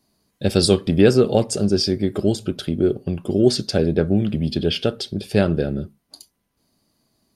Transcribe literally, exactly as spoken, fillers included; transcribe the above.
Er versorgt diverse ortsansässige Großbetriebe und große Teile der Wohngebiete der Stadt mit Fernwärme.